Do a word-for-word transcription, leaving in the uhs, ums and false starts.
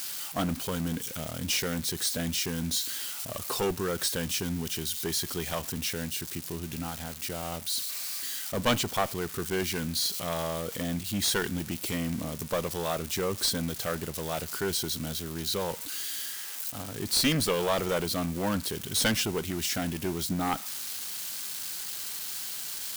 unemployment uh, insurance extensions, uh, COBRA extension, which is basically health insurance for people who do not have jobs, a bunch of popular provisions, uh, and he certainly became uh, the butt of a lot of jokes and the target of a lot of criticism as a result. Uh, it seems, though, a lot of that is unwarranted. Essentially what he was trying to do was not